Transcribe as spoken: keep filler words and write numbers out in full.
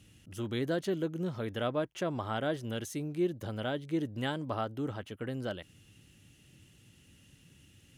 जुबैदाचें लग्न हैदराबादच्या महाराज नरसिंगीर धनराजगीर ज्ञान बहादूर हाचेकडेन जालें.